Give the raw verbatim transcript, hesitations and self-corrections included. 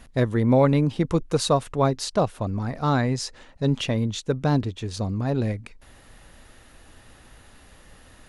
Every morning he put the soft white stuff on my eyes and changed the bandages on my leg.